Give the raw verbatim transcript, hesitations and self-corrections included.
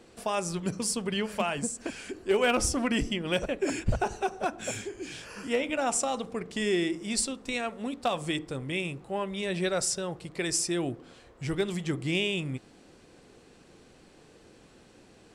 fase o meu sobrinho faz. Eu era sobrinho, né? E é engraçado porque isso tem muito a ver também com a minha geração que cresceu jogando videogame.